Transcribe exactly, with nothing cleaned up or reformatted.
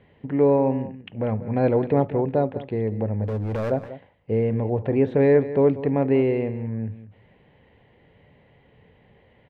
ejemplo, bueno, una de las últimas preguntas, porque bueno, me tengo que ir ahora. Eh, me gustaría saber todo el tema de,